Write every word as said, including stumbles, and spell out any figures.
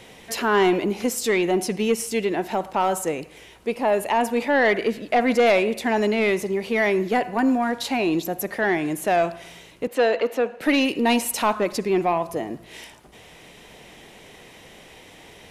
time in history than to be a student of health policy. Because as we heard, if every day you turn on the news and you're hearing yet one more change that's occurring. And so it's a, it's a pretty nice topic to be involved in.